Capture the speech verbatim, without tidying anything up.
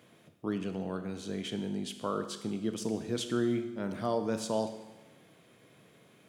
regional organization in these parts. Can you give us a little history on how this all